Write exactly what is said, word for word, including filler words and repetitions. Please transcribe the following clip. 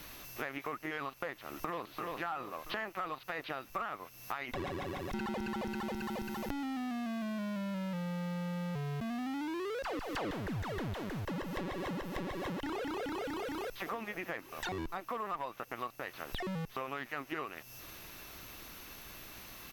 Devi colpire lo special. Rosso, giallo. Centra lo special. Bravo. Hai... Secondi di tempo. Ancora una volta per lo special. Sono il campione.